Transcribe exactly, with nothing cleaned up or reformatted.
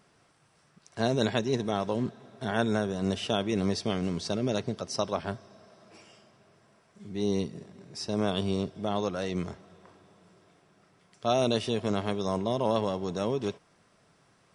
هذا الحديث بعضهم أعلنا بأن الشعبي لم يسمع من أم سلمة، لكن قد صرح بسماعه بعض الأئمة. قال شيخنا حفظه الله: رواه أبو داود